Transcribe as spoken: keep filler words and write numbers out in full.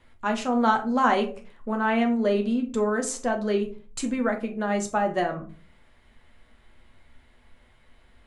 I shall not like, when I am Lady Doris Studley, to be recognized by them.